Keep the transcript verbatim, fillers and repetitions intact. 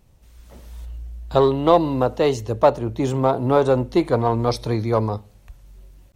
El nom mateix de patriotisme no és antic en el nostre idioma.